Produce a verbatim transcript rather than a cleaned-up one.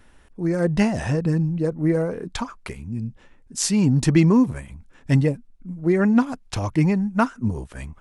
We are dead, and yet we are talking, and seem to be moving, and yet we are not talking and not moving.